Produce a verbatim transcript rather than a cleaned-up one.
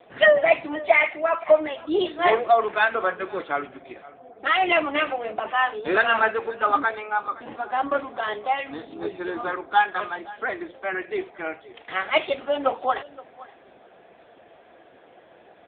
Changati mchatu wako mejiza. Munga urugando badeko chalujukira. Naile munango wembakami. Ngana maze kuza wakane ngamba. Mbagamba Ruganda. Meseleza Ruganda, my friend, is very difficult. Ah, ake tupendo kola.